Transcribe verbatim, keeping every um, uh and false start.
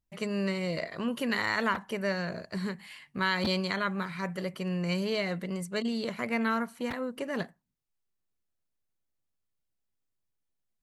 لكن ممكن ألعب كده مع يعني ألعب مع حد، لكن هي بالنسبة لي حاجة أنا أعرف فيها أوي كده لأ.